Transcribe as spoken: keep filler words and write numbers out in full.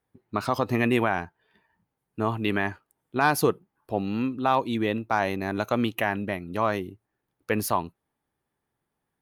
มาเข้าคอนเทนต์กันดีกว่าเนาะดีไหมล่าสุดผมเล่าอีเวนต์ไปนะแล้วก็มีการแบ่งย่อยเป็นสอง